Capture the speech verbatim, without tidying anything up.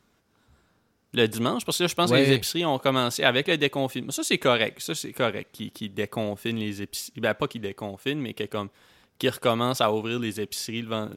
Le dimanche, parce que là, je pense ouais. que les épiceries ont commencé avec le déconfinement. Ça, c'est correct. Ça, c'est correct qu'ils qui déconfinent les épiceries. Ben, pas qu'ils déconfinent, mais que comme qu'ils recommencent à ouvrir les épiceries le,